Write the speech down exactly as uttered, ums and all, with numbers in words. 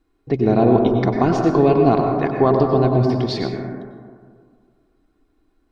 declarado incapaz de gobernar de acuerdo con la Constitución.